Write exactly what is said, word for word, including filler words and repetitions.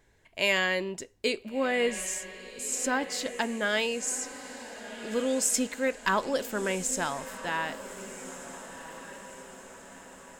And it was such a nice little secret outlet for myself that